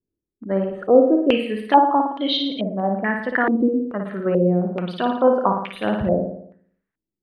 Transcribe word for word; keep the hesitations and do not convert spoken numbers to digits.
Wales also faces tough competition in Lancaster County, Pennsylvania from Stoffers Officer Hill.